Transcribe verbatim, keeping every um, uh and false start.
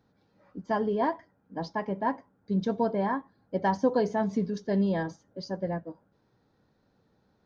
Hitzaldiak, dastaketak, pintxo-potea eta azoka izan zituzten iaz, esaterako.